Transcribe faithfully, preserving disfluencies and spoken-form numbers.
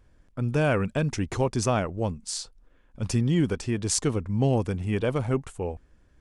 And there an entry caught his eye at once, and he knew that he had discovered more than he had ever hoped for.